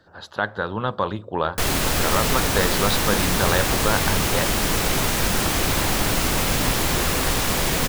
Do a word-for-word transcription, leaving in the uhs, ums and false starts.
Es tracta d'una pel·lícula que reflecteix l'esperit de l'època en què